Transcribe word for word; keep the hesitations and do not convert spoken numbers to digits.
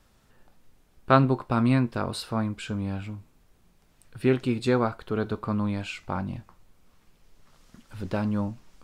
Pan Bóg pamięta o swoim przymierzu, w wielkich dziełach, które dokonujesz, Panie, w daniu